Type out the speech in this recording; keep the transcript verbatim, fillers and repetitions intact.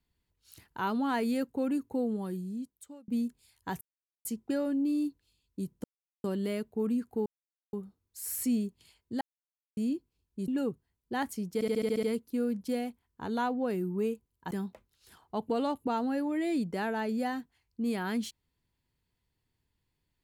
Àwọn ààyè koríko wọ̀nyí tóbi àti pé ó ní ìtọ̀lẹ̀ koríko sí láìsí ìnílò láti jẹ́ kí ó jẹ́ aláwọ̀ ewé àti idán. Ọ̀pọ̀lọpọ̀ àwọn eré ìdárayá ni à ń ṣe